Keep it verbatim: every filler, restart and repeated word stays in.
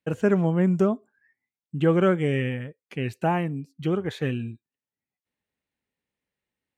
tercer momento, yo creo que, que está en. Yo creo que es el.